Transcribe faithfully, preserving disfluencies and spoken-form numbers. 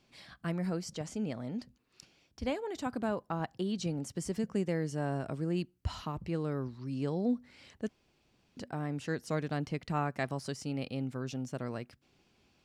I'm your host, Jessie Nealand. Today I want to talk about uh, aging, and specifically there's a, a really popular reel that I'm sure it started on TikTok. I've also seen it in versions that are like